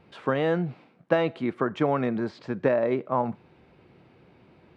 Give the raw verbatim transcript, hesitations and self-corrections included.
Friend, thank you for joining us today on